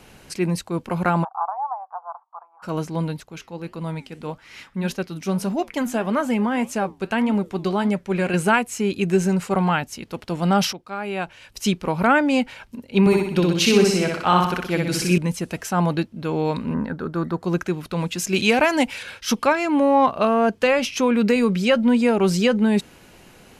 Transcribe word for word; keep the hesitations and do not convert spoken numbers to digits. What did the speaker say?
дослідницької програми «Арена», яка зараз переїхала з Лондонської школи економіки до університету Джонса Гопкінса. Вона займається питаннями подолання поляризації і дезінформації. Тобто вона шукає в цій програмі, і ми долучилися як авторки, як дослідниці, так само до, до, до, до колективу, в тому числі і «Арени», шукаємо е, те, що людей об'єднує, роз'єднує.